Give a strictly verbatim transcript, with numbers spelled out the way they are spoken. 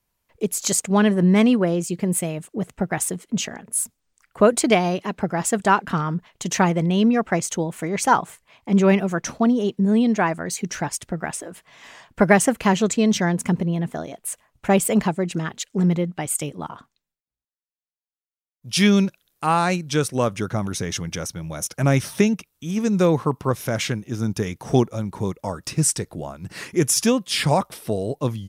It's just one of the many ways you can save with Progressive Insurance. Quote today at Progressive dot com to try the Name Your Price tool for yourself and join over twenty-eight million drivers who trust Progressive. Progressive Casualty Insurance Company and Affiliates. Price and coverage match limited by state law. June, I just loved your conversation with Jessamine West, and I think even though her profession isn't a quote-unquote artistic one, it's still chock full of